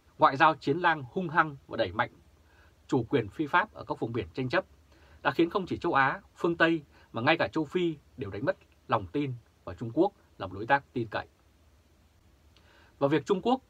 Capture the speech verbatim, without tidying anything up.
ngoại giao chiến lang hung hăng và đẩy mạnh chủ quyền phi pháp ở các vùng biển tranh chấp đã khiến không chỉ châu Á, phương Tây mà ngay cả châu Phi đều đánh mất lòng tin vào Trung Quốc là một đối tác tin cậy. Và việc Trung Quốc